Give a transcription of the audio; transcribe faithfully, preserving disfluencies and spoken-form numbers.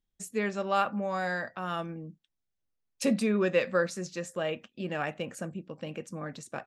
there's a lot more um, to do with it versus just like, you know, I think some people think it's more just about